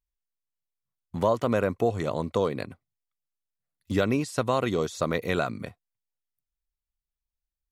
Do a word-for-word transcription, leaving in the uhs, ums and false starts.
Valtameren pohja on toinen. Ja niissä varjoissa me elämme.